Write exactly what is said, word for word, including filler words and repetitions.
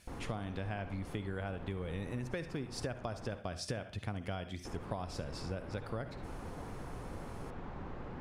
trying to have you figure out how to do it. And it's basically step by step by step to kind of guide you through the process. Is that is that correct?